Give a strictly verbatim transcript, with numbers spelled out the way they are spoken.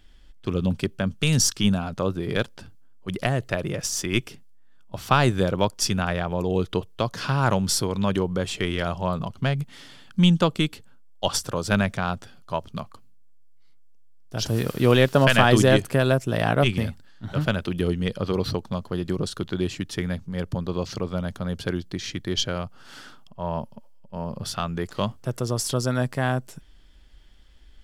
tulajdonképpen pénzt kínált azért, hogy elterjesszék, a Pfizer vakcinájával oltottak háromszor nagyobb eséllyel halnak meg, mint akik AstraZenecát kapnak. Tehát, ha jól értem, a Pfizer-t kellett lejáratni? Igen. Uh-huh. De a fene tudja, hogy az oroszoknak, vagy egy orosz kötődésű cégnek miért pont az AstraZeneca népszerűsítése a, a, a, a szándéka. Tehát az AstraZenecát